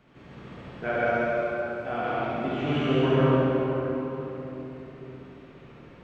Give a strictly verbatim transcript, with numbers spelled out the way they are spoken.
that uh, is used for